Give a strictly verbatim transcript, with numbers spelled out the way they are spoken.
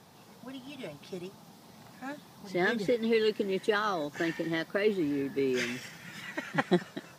What are you doing, kitty? Huh? See, I'm sitting here looking at y'all thinking how crazy you're being.